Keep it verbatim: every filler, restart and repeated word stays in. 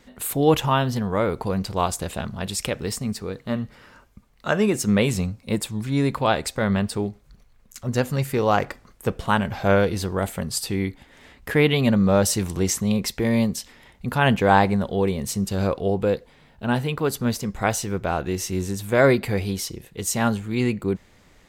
four times in a row, according to Last F M. I just kept listening to it, and I think it's amazing. It's really quite experimental. I definitely feel like The Planet Her is a reference to creating an immersive listening experience and kind of dragging the audience into her orbit. And I think what's most impressive about this is it's very cohesive. It sounds really good.